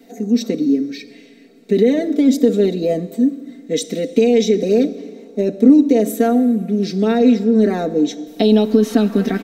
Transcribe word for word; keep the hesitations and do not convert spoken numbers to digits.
que gostaríamos. Perante esta variante, a estratégia é a proteção dos mais vulneráveis. A inoculação contra a